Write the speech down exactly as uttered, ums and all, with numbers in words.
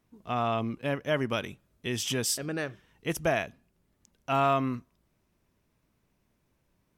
Um, everybody is just Eminem. It's bad. Um,